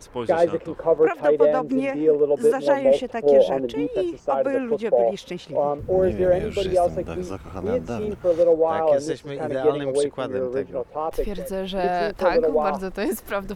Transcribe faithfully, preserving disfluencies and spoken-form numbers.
guys that can cover tight ends and be a little bit more multiple on the defensive side of the football? Um, or is there anybody else like we, we had seen for a little while, and this is kind of getting away from your original topic. Twierdzę, że tak, bardzo to jest prawdopodobne.